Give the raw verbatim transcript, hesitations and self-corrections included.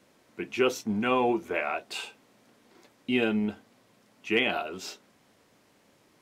But just know that in jazz,